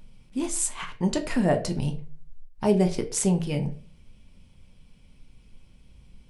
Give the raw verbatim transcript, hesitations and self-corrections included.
Yes, hadn't occurred to me. I let it sink in.